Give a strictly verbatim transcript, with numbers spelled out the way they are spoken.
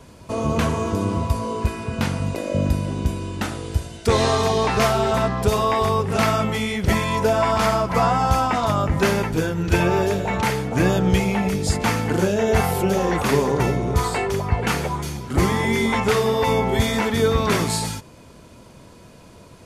Toda, toda mi vida va a depender de mis reflejos. Ruido, vidrios.